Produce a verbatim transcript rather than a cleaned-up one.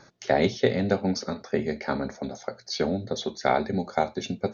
Gleiche Änderungsanträge kamen von der Fraktion der Sozialdemokratischen Partei.